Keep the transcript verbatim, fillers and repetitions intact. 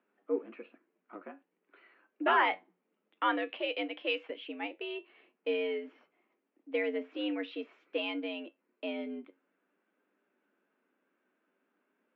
Oh, interesting. Okay. But um, on the ca- in the case that she might be, is there is a scene where she's standing in